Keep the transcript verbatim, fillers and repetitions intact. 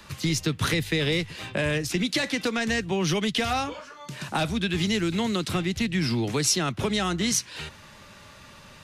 Artiste préféré. Euh, c'est Mika qui est aux manettes. Bonjour Mika. Bonjour. À vous de deviner le nom de notre invité du jour. Voici un premier indice.